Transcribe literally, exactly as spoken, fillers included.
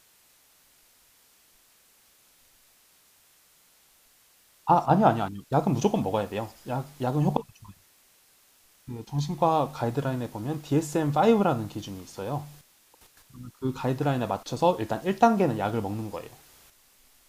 아, 아니요, 아니요, 아니요. 약은 무조건 먹어야 돼요. 약, 약은 효과가 좋아요. 그 정신과 가이드라인에 보면 디에스엠 파이브라는 기준이 있어요. 그 가이드라인에 맞춰서 일단 일 단계는 약을 먹는 거예요.